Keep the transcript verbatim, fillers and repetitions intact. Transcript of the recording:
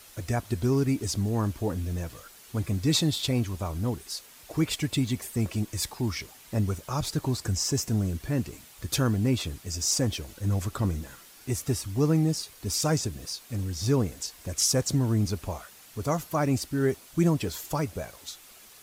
Adaptability is more important than ever. When conditions change without notice, quick strategic thinking is crucial. And with obstacles consistently impending, determination is essential in overcoming them. It's this willingness, decisiveness, and resilience that sets Marines apart. With our fighting spirit, we don't just fight battles.